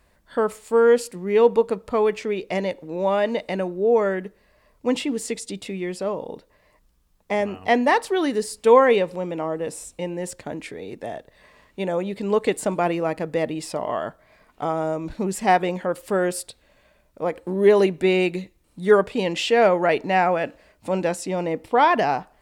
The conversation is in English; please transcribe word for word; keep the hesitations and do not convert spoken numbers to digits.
her first real book of poetry, and it won an award when she was sixty-two years old. And wow. and that's really the story of women artists in this country, that, you know, you can look at somebody like a Betty Saar, um, who's having her first like really big European show right now at Fondazione Prada.